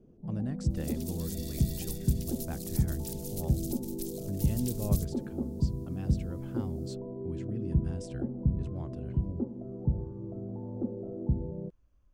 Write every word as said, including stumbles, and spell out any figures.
On the next day, Lord and Lady Chiltern went back to Harrington Hall. When the end of August comes, a master of hounds, who is really a master, is wanted at home.